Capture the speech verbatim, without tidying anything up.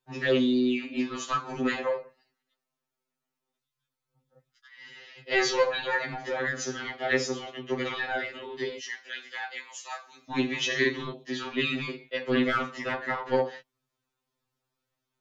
i lo saco numero e sono praticamente ragazzi per la palestra, soprattutto per allenare glutei, cioè praticare uno stacco in cui invece che tu ti sollevi e poi riparti da capo